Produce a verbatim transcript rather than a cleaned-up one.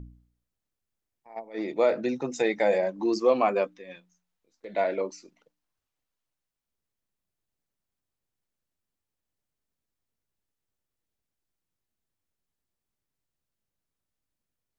हाँ भाई, वह बिल्कुल सही कहा यार, गूजबम आ जाते हैं उसके डायलॉग सुनते।